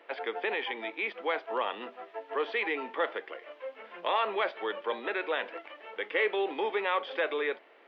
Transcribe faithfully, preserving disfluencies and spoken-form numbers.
task of finishing the east-west run proceeding perfectly. On westward from mid-Atlantic, the cable moving out steadily at